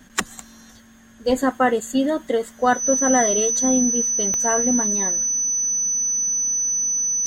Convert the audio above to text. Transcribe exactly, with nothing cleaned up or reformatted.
Desaparecido tres cuartos a la derecha de indispensable mañana.